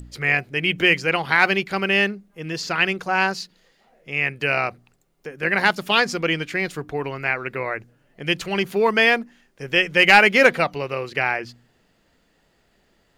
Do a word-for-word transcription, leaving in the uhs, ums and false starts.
Man, they need bigs. They don't have any coming in in this signing class, and uh, they're going to have to find somebody in the transfer portal in that regard. And then twenty-four, man, they, they got to get a couple of those guys.